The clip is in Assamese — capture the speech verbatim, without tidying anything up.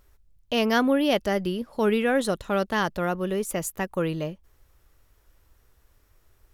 এঙামুৰি এটা দি শৰীৰৰ জঠৰতা আঁতৰাবলৈ চেষ্টা কৰিলে